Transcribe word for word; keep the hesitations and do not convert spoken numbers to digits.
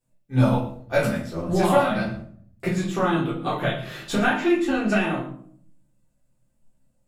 No, I don't think so. It's just random. Because it's random. Okay. So it actually turns out